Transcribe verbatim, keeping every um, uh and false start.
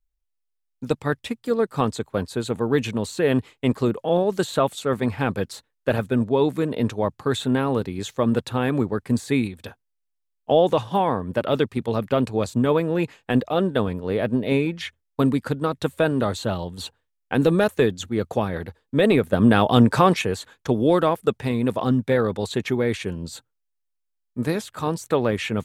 The particular consequences of original sin include all the self-serving habits that have been woven into our personalities from the time we were conceived. All the harm that other people have done to us knowingly and unknowingly at an age when we could not defend ourselves, and the methods we acquired, many of them now unconscious, to ward off the pain of unbearable situations. This constellation of